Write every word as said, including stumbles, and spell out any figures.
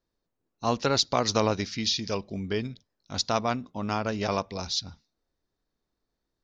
Altres parts de l'edifici del convent estaven on ara hi ha la plaça.